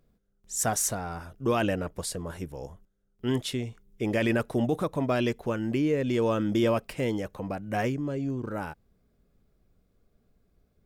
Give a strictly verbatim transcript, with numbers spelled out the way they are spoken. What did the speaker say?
Sasa Duale anaposema hivyo, nchi ingali nakumbuka kwamba alikuwa ndiye aliyewaambia Wakenya kwamba daima yura